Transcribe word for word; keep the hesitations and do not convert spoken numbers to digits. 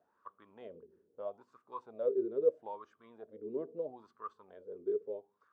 not been named. Uh, this, of course, is another flaw, which means that we do not know who this person is, and therefore